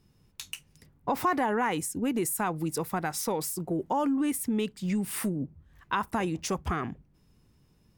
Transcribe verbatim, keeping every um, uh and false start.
Ofada rice wey dey serve with ofada sauce go always make you full after you chop am.